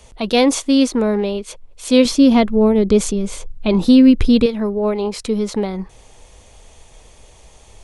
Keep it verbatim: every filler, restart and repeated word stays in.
Against these mermaids, Circe had warned Odysseus, and he repeated her warnings to his men.